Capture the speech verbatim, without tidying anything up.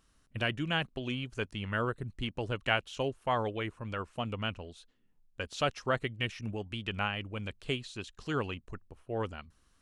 And I do not believe that the American people have got so far away from their fundamentals that such recognition will be denied when the case is clearly put before them.